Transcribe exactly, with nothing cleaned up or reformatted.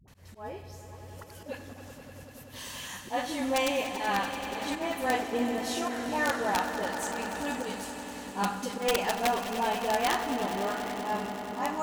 Wipes? As you may, uh, as you may have read in the short paragraph that's included uh, today about my diaconal work, um, I